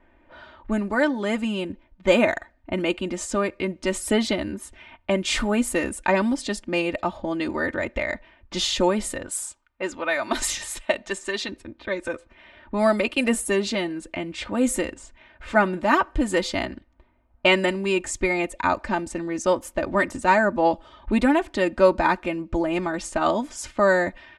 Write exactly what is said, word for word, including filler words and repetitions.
When we're living there and making decisions and choices, I almost just made a whole new word right there. Choices is what I almost just said. Decisions and choices. When we're making decisions and choices from that position, and then we experience outcomes and results that weren't desirable, we don't have to go back and blame ourselves for